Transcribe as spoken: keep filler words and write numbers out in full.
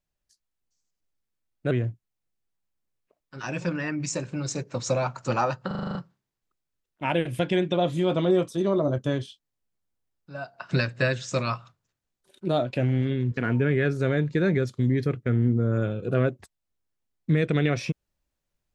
نبي. انا عارفها من ايام بيس ألفين وستة بصراحه، كنت بلعبها. عارف فاكر انت بقى فيفا تمانية وتسعين ولا ما لعبتهاش؟ لا ما لعبتهاش بصراحه. لا، كان كان عندنا جهاز زمان كده، جهاز كمبيوتر، كان آه، رامات مية وتمنية وعشرين